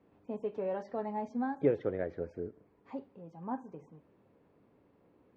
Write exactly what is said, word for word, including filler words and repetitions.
先生、今日よろしくお願いします。よろしくお願いします。はい、えー、じゃあまずですね、